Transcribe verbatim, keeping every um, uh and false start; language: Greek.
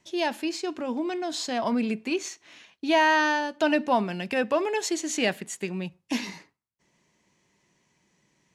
έχει αφήσει ο προηγούμενος ομιλητής για τον επόμενο. Και ο επόμενος είσαι εσύ αυτή τη στιγμή.